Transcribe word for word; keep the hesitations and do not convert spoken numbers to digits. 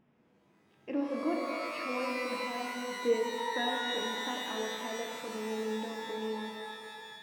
It was a good choice to have this first to incite our palate for the remainder of the meal.